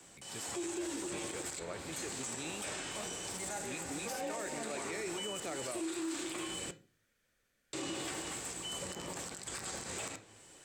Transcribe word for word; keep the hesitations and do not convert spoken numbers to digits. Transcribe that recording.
just video. So I think that when we we, we start, and you're like, hey, what do you want to talk about?